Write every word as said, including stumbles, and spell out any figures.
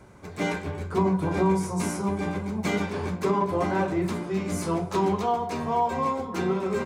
Quand on danse ensemble, quand on a des frissons, qu'on en tremble.